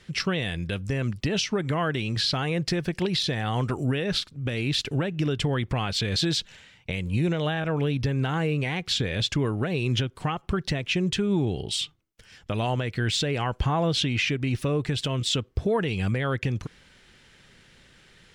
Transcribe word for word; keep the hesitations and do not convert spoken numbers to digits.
trend of them disregarding scientifically sound, risk-based regulatory processes and unilaterally denying access to a range of crop protection tools. The lawmakers say our policy should be focused on supporting American